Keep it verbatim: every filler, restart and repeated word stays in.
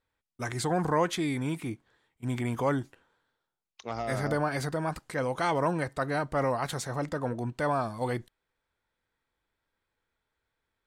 La que hizo con Rochi y Nicki. Y Nicki Nicole. Ajá. Ese tema, ese tema quedó cabrón. Está que, pero, hacha, hace falta como que un tema. Ok.